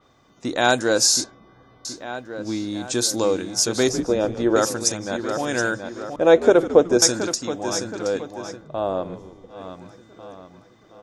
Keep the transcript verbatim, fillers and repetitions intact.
the address the address we just loaded. So basically I'm dereferencing that pointer, and I could have put this into T one, but um,